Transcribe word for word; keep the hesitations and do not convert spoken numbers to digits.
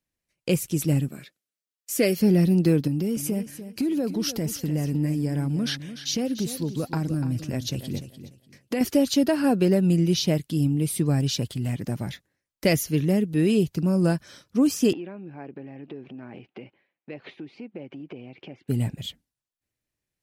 Eskizləri var. Səhifələrin dördündə isə gül və quş təsvirlərindən yaranmış şərq üslublu ornamentlər çəkilib. Dəftərçədə ha belə milli şərq geyimli süvari şəkilləri də var. Təsvirlər böyük ehtimalla Rusiya-İran müharibələri dövrünə aiddir və xüsusi bədii dəyər kəsb eləmir.